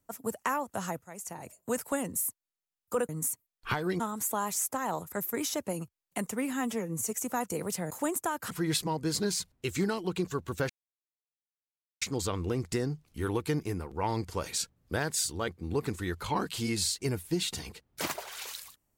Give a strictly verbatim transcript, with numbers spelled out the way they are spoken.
without the high price tag with Quince. Go to Quince. Hiring.com slash style for free shipping and three sixty-five day return. Quince dot com. For your small business, if you're not looking for professionals on LinkedIn, you're looking in the wrong place. That's like looking for your car keys in a fish tank.